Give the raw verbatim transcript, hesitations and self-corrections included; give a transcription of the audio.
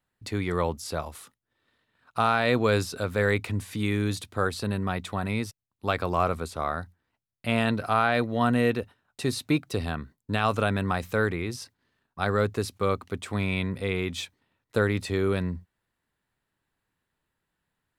to your old self. I was a very confused person in my twenties, like a lot of us are, and I wanted to speak to him. Now that I'm in my thirties, I wrote this book between age thirty-two and